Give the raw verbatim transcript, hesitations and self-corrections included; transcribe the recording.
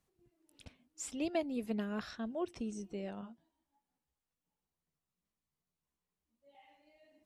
Sliman yebna axxam ur t-yezdiɣ.